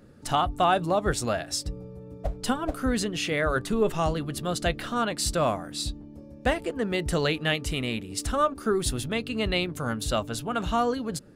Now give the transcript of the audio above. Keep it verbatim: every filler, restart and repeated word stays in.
Top five Lovers List. Tom Cruise and Cher are two of Hollywood's most iconic stars. Back in the mid to late nineteen eighties, Tom Cruise was making a name for himself as one of Hollywood's